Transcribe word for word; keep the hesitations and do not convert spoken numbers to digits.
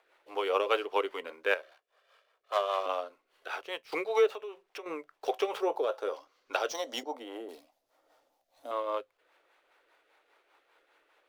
뭐 여러 가지로 벌이고 있는데 아, 나중에 중국에서도 좀 걱정스러울 것 같아요. 나중에 미국이 어,